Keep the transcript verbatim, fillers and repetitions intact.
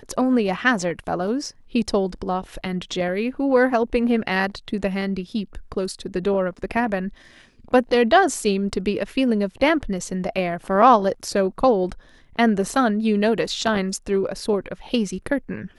"It's only a hazard, fellows," he told Bluff and Jerry, who were helping him add to the handy heap close to the door of the cabin. "But there does seem to be a feeling of dampness in the air for all it's so cold, and the sun, you notice, shines through a sort of hazy curtain.